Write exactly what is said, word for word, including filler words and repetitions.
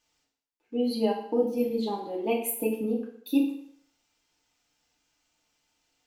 Plusieurs hauts dirigeants de l'ex-Technip quittent.